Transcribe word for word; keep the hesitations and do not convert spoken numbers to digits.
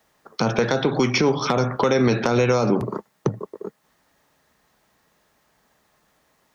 Tartekatu kutsu hardcore metaleroa du.